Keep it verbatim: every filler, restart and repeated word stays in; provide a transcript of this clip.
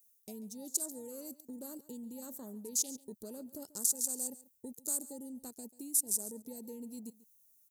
एनजीओच्या वळेरेंत उडान India foundation उपलब्ध आसा जाल्यार उपकार करून ताका तीस हजार रुपया देणगी दी.